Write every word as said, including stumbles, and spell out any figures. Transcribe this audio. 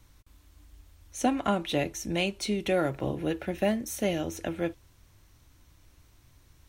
Some objects made too durable would prevent sales of replacement parts.